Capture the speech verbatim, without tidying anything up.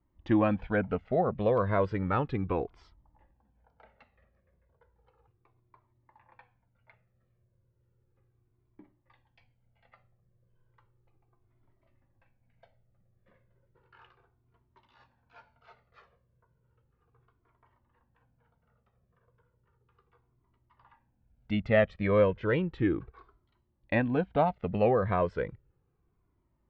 To unthread the four blower housing mounting bolts. Detach the oil drain tube and lift off the blower housing.